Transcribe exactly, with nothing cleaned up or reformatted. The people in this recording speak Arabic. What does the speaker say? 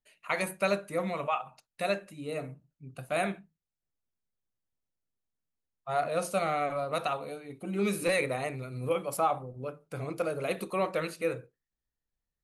حجز ثلاث ايام ورا بعض، ثلاث ايام، انت فاهم؟ آه، يا اسطى انا بتعب كل يوم ازاي يا جدعان؟ الموضوع بيبقى صعب والله. انت هو انت لو لعيبه الكوره ما بتعملش كده.